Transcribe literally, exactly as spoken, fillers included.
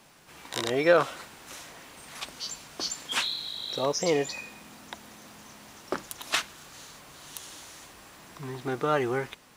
And there you go. It's all painted. And there's my body work.